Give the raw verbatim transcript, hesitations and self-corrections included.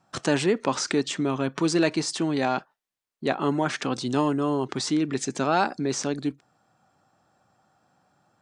partagé parce que tu m'aurais posé la question il y a, il y a un mois, je t'aurais dit non, non, impossible, et cetera. Mais c'est vrai que depuis